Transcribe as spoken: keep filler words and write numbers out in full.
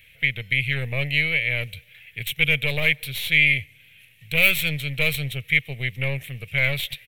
Happy to be here among you, and it's been a delight to see dozens and dozens of people we've known from the past